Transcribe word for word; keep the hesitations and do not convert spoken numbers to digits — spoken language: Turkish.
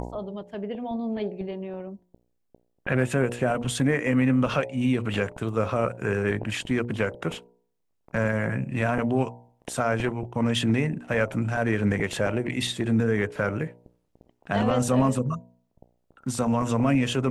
adım atabilirim? Onunla ilgileniyorum. Evet evet, yani bu sene eminim daha iyi yapacaktır, daha e, güçlü yapacaktır. E, Yani bu sadece bu konu için değil, hayatın her yerinde geçerli, bir iş yerinde de geçerli. Yani ben Evet, zaman evet. zaman zaman zaman yaşadım.